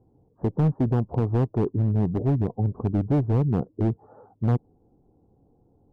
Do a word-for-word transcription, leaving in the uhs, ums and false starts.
Cet incident provoque une brouille entre les deux hommes et Matt.